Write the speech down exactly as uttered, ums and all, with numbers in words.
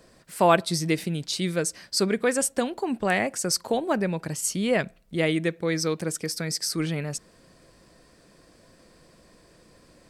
fortes e definitivas sobre coisas tão complexas como a democracia, e aí depois outras questões que surgem nessa.